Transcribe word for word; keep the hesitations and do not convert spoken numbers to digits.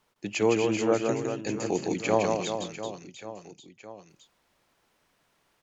The Georgian Dragon and Fort Louis Jones.